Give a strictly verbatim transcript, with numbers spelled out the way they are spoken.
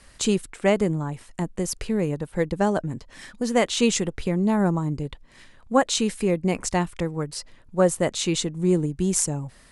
chief dread in life at this period of her development was that she should appear narrow-minded. What she feared next afterwards was that she should really be so.